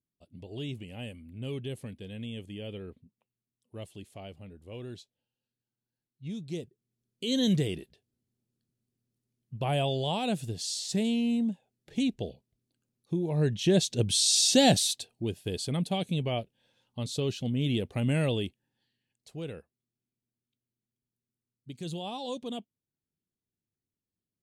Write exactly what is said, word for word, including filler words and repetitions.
Believe me, I am no different than any of the other roughly five hundred voters. You get inundated by a lot of the same people who are just obsessed with this. And I'm talking about on social media, primarily Twitter. Because, well, I'll open up